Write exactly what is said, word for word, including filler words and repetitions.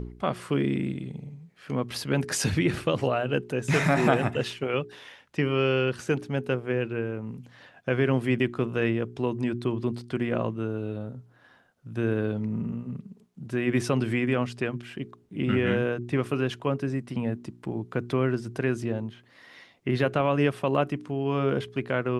Pá, fui, fui-me apercebendo que sabia falar até ser fluente, acho eu. Estive uh, recentemente a ver, uh, a ver um vídeo que eu dei upload no YouTube de um tutorial de, de, de edição de vídeo há uns tempos e, e uhum. uh, estive a fazer as contas e tinha tipo catorze, treze anos. E já estava ali a falar, tipo, a explicar o,